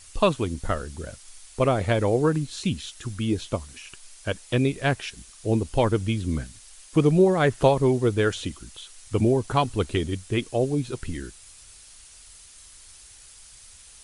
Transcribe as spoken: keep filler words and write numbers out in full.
puzzling paragraph, but I had already ceased to be astonished at any action on the part of these men, for the more I thought over their secrets, the more complicated they always appeared.